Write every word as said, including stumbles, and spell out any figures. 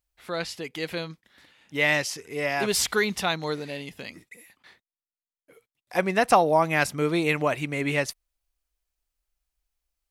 for us to give him. Yes, yeah. It was screen time more than anything. I mean, that's a long-ass movie, and what, he maybe has